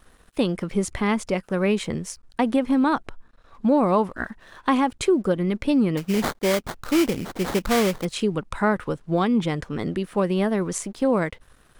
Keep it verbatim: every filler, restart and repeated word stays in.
Think of his past declarations. I give him up. Moreover, I have too good an opinion of Mister Prudence to suppose that she would part with one gentleman before the other was secured.